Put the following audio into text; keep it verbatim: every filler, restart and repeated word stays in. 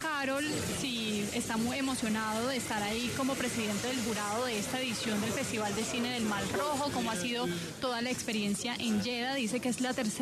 Carol, sí, está muy emocionado de estar ahí como presidente del jurado de esta edición del Festival de Cine del Mar Rojo, cómo ha sido toda la experiencia en Jeddah. Dice que es la tercera